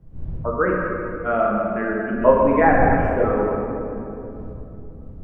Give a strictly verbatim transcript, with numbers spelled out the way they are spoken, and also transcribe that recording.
are great. Um, they're lovely gathers, so